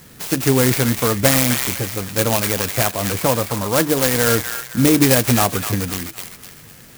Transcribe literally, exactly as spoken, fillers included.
situation for a bank because they don't want to get a tap on the shoulder from a regulator, maybe that's an opportunity.